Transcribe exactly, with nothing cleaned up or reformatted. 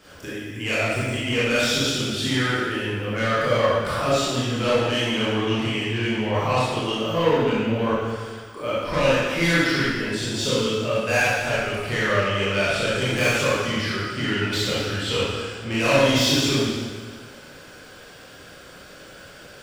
The, yeah, I think the E M S systems here in America are constantly developing. You know, we're looking at doing more hospital in the home and more uh, chronic care treatments and some of uh, that type of care on E M S. I think that's our future here in this country. So, I mean, all these systems